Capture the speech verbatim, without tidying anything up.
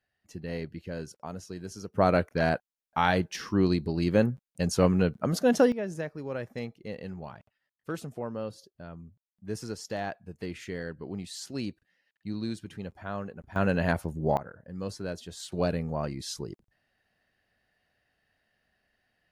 today, because honestly, this is a product that I truly believe in. And so I'm going to, I'm just going to tell you guys exactly what I think and, and why. First and foremost, um, this is a stat that they shared, but when you sleep, you lose between a pound and a pound and a half of water. And most of that's just sweating while you sleep.